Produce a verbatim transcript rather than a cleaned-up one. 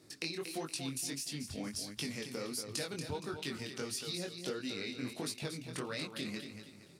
eight of fourteen, sixteen points, can hit those. Devin Booker can hit those. He had thirty-eight. And, of course, Kevin Durant can hit